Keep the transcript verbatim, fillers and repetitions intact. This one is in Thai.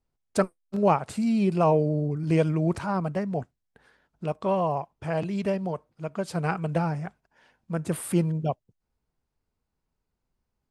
จังหวะที่เราเรียนรู้ท่ามันได้หมดแล้วก็แพรรี่ได้หมดแล้วก็ชนะมันได้อะมันจะฟินแบบ